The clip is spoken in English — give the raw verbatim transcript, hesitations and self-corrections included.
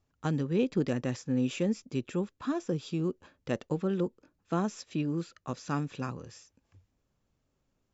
On the way to their destinations, they drove past a hill that overlooked vast fields of sunflowers.